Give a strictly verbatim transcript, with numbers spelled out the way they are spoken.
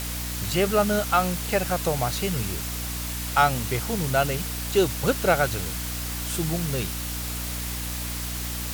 जेब्लानो आं खेरखाथ' मासे नुयो, आं बेखौ नुनानै जोबोद रागा जोङो। (सुबुं नै)